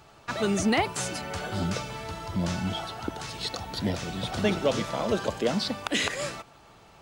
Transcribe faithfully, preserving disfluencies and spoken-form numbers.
Happens next. What happens? He stops. Yeah, I think Robbie Fowler's got the answer.